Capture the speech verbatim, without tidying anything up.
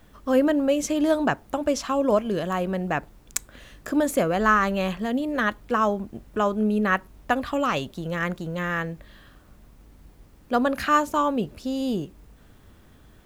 เฮ้ยมันไม่ใช่เรื่องแบบต้องไปเช่ารถหรืออะไรมันแบบคือมันเสียเวลาไงแล้วนี่นัดเราเรามีนัดตั้งเท่าไหร่กี่งานกี่งานแล้วมันค่าซ่อมอีกพี่